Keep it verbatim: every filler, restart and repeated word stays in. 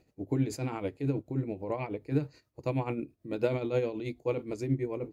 وكل سنة على كده وكل مباراة على كده، فطبعًا ما ده لا يليق ولا بمازيمبي ولا